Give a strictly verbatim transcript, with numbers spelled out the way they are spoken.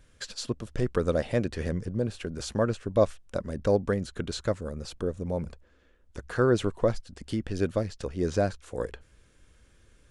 The slip of paper that I handed to him administered the smartest rebuff that my dull brains could discover on the spur of the moment. The cur is requested to keep his advice till he is asked for it.